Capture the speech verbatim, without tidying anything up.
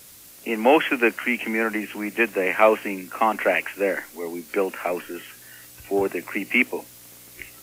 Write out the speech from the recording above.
In most of the Cree communities, we did the housing contracts there, where we built houses for the Cree people.